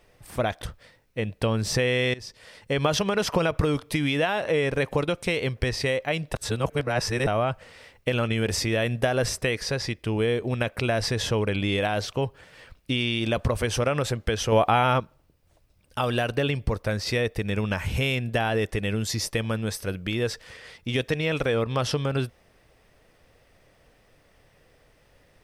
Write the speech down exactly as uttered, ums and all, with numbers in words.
Frato. Entonces, eh, más o menos con la productividad, eh, recuerdo que empecé a intentar, estaba en la universidad en Dallas, Texas, y tuve una clase sobre liderazgo y la profesora nos empezó a hablar de la importancia de tener una agenda, de tener un sistema en nuestras vidas, y yo tenía alrededor más o menos